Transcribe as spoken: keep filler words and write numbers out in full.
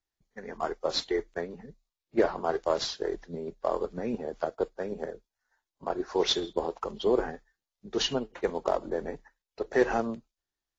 यानी हमारे पास टेप नहीं है या हमारे पास इतनी पावर नहीं है, ताकत नहीं है, हमारी फोर्सेस बहुत कमजोर हैं दुश्मन के मुकाबले में, तो फिर हम